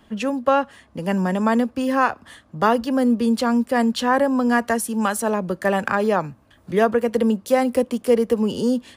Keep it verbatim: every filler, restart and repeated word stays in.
berjumpa dengan mana-mana pihak bagi membincangkan cara mengatasi masalah bekalan ayam. Beliau berkata demikian ketika ditemui